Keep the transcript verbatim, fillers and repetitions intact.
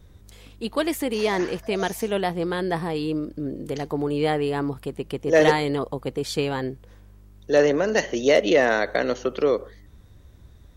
¿Y cuáles serían, este Marcelo, las demandas ahí de la comunidad, digamos, que te, que te traen de, o, o que te llevan? La demanda es diaria. Acá nosotros